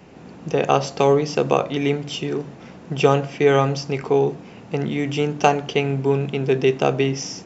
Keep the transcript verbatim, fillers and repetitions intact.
There Are stories about Elim Chew John Fearns Nicoll and Eugene Tan Kheng Boon in The Database